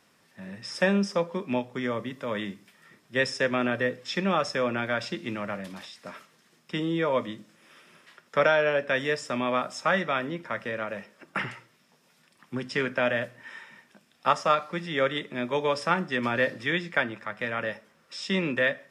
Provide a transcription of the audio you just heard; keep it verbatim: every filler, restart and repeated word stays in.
宣息木曜日といい、ゲッセマナで血の汗を流し祈られました。金曜日、捕らえられたイエス様は裁判にかけられ鞭打たれ、朝くじより午後さんじまで十字架にかけられ、死んで